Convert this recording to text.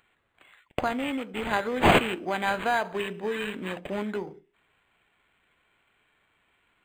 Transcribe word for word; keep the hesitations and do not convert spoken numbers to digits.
Kwa nini biharusi wanavaa buibui nyekundu?